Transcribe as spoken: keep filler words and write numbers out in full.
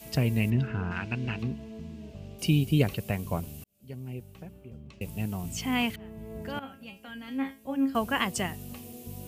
ใจในเนื้อหานั้นๆที่ที่อยากจะแต่งก่อนยังไงแป๊บเดียวเสร็จแน่นอนใช่ค่ะก็อย่างตอนนั้นน่ะอ้นเขาก็อาจจะ